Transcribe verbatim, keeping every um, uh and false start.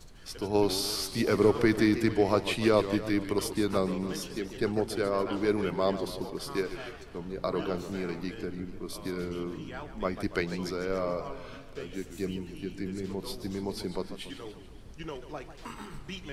z toho, z té Evropy, ty, ty bohatší a ty, ty prostě na, s těm, těm moc já důvěru nemám, to jsou prostě do mě arrogantní lidi, kteří prostě mají ty peníze a takže těm, těm, těm mi moc, těm mi moc sympatiční.